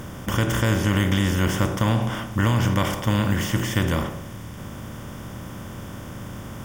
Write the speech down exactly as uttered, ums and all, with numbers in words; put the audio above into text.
Prêtresse de l'église de Satan, Blanche Barton lui succéda.